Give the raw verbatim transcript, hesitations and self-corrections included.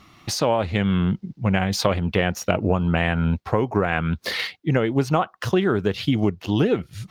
I saw him, when I saw him dance that one-man program, you know, it was not clear that he would live